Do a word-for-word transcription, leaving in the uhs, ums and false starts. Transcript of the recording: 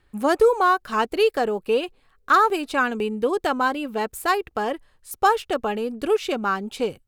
વધુમાં, ખાતરી કરો કે આ વેચાણ બિંદુ તમારી વેબસાઇટ પર સ્પષ્ટપણે દૃશ્યમાન છે.